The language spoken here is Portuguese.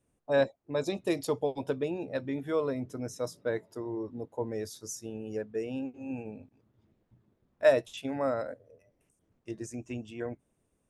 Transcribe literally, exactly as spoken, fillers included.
É, mas eu entendo seu ponto, é bem, é bem violento nesse aspecto no começo, assim, e é bem... É, tinha uma... Eles entendiam